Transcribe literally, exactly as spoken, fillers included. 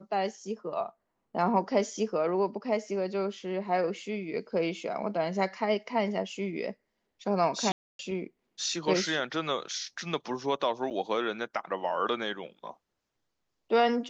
带西河，然后开西河，如果不开西河就是还有须臾可以选。我等一下开看一下须臾，稍等我看须臾。西河试验真的真的不是说到时候我和人家打着玩的那种吗？对啊，你